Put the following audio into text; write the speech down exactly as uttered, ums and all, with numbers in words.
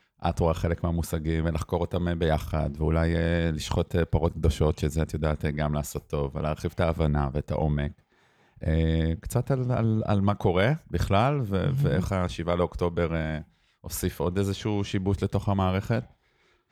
את רואה חלק מהמושגים ולחקור אותם ביחד, ואולי לשחוט פרות קדושות, שזה את יודעת גם לעשות טוב, ולהרחיב את ההבנה ואת העומק. קצת על, על, על מה קורה בכלל, ו- mm-hmm. ואיך השבעה לאוקטובר הוסיף עוד איזשהו שיבוש לתוך המערכת.